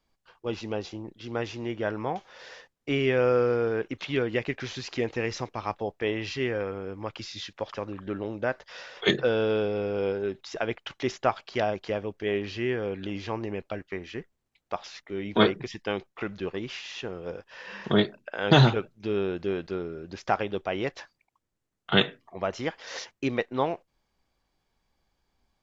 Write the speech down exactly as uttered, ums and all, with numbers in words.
Ouais, j'imagine, j'imagine également. Et, euh, et puis, euh, il y a quelque chose qui est intéressant par rapport au P S G, euh, moi qui suis supporter de, de longue date, Oui. euh, avec toutes les stars qu'il y a, qu'il y avait au P S G, euh, les gens n'aimaient pas le P S G parce qu'ils Oui. voyaient que c'était un club de riches, euh, Oui. un club de, de, de, de stars et de paillettes, Oui. on va dire. Et maintenant,